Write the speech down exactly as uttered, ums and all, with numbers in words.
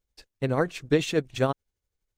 and Archbishop John